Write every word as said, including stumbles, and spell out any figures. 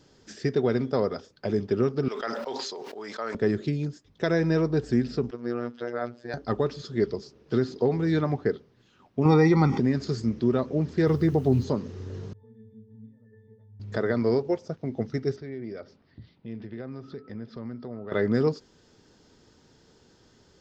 siete cuarenta horas, al interior del local Oxxo, ubicado en Cayo Higgins, Carabineros de Civil sorprendieron en flagrancia a cuatro sujetos, tres hombres y una mujer. Uno de ellos mantenía en su cintura un fierro tipo punzón, cargando dos bolsas con confites y bebidas, identificándose en ese momento como Carabineros